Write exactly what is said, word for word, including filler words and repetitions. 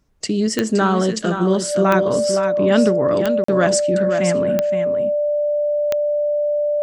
to use his knowledge use his of Los Lagos, Lagos, the underworld, the underworld, to rescue her, to rescue family. her family.